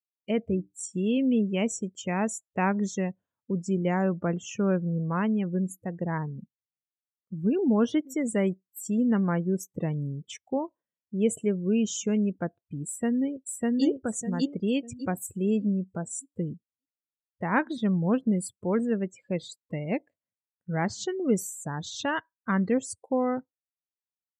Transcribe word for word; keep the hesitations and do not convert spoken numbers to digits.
Этой теме я сейчас также уделяю большое внимание в Инстаграме. Вы можете зайти на мою страничку, если вы еще не подписаны, и посмотреть последние посты. Также можно использовать хэштег Russian with Sasha underscore